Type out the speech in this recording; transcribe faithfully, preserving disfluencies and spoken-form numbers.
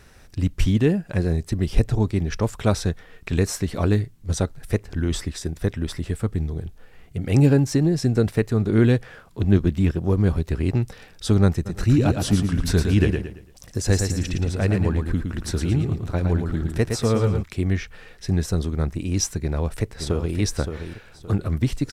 Lipide, also eine ziemlich heterogene Stoffklasse, die letztlich alle, man sagt, fettlöslich sind, fettlösliche Verbindungen. Im engeren Sinne sind dann Fette und Öle, und über die wollen wir heute reden, sogenannte Triacylglyceride. Das heißt, sie bestehen aus einem Molekül Glycerin und drei Molekülen Fettsäuren, und chemisch sind es dann sogenannte Ester, genauer Fettsäureester. Und am wichtigsten